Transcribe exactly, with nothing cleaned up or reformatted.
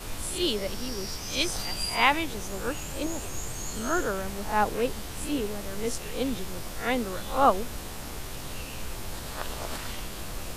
see that he was as savage as the earth itself, murder him without waiting to see whether Mister Injun was a friend or a foe.